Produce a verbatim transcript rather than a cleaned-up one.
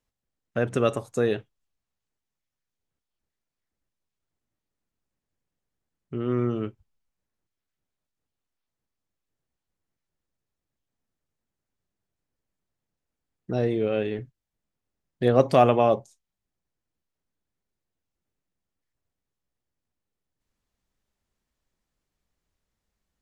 هي بتبقى تغطية. امم. ايوه ايوه. بيغطوا على بعض.